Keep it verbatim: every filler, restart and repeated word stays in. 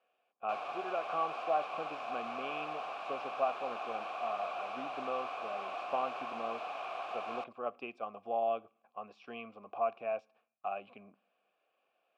Uh, Twitter.com slash Clinton is my main social platform. It's where uh, I read the most, where I respond to the most. So if you're looking for updates on the vlog, on the streams, on the podcast, uh, you can